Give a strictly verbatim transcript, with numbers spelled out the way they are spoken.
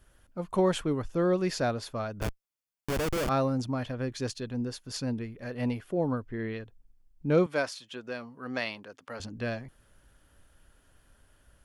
Of course, we were thoroughly satisfied that whatever islands might have existed in this vicinity at any former period, no vestige of them remained at the present day.